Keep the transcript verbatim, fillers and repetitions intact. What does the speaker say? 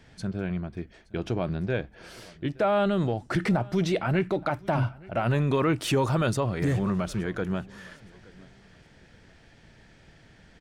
센터장님한테 여쭤봤는데 일단은 뭐 그렇게 나쁘지 않을 것 같다라는 거를 기억하면서 예, 네. 오늘 말씀 여기까지만